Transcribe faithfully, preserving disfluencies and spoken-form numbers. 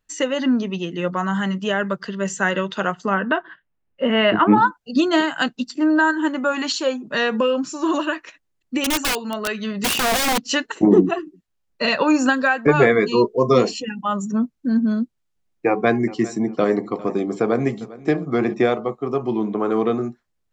severim gibi geliyor bana, hani Diyarbakır vesaire o taraflarda. Ee, Hı hı. Ama yine hani iklimden hani böyle şey e, bağımsız olarak deniz olmalı gibi düşündüğüm için Hı. e, o yüzden Değil mi? galiba Evet, e, o, o da yaşayamazdım. Hı hı. ya ben de kesinlikle aynı kafadayım. Mesela ben de gittim böyle Diyarbakır'da bulundum. Hani oranın